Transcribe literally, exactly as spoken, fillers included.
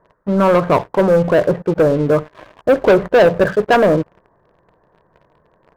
non lo so, comunque è stupendo, e questo è perfettamente